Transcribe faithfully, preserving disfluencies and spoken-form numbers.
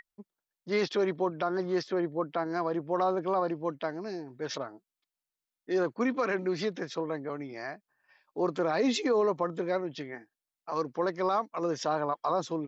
GST வரி போட்டாங்க, GST வரி போட்டாங்க, வரி போடாததுக்கெல்லாம் வரி போட்டாங்கன்னு பேசுறாங்க. இதுல குறிப்பா ரெண்டு விஷயத்த சொல்றேன் கவனிங்க. ஒருத்தர் ஐசியூவில் படுத்திருக்காருன்னு வச்சுங்க, அவர் பிழைக்கலாம் அல்லது சாகலாம், அதான் சொல்